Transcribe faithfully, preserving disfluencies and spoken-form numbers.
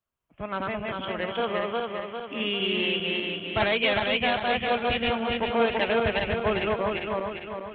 zona centro sobre todo, y para ella, para ella, para ella, un poco de calor en el público.